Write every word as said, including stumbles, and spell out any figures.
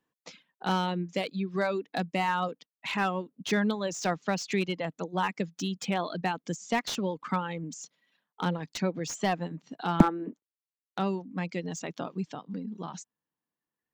um, that you wrote about how journalists are frustrated at the lack of detail about the sexual crimes on October seventh. Um, oh, my goodness, I thought we thought we lost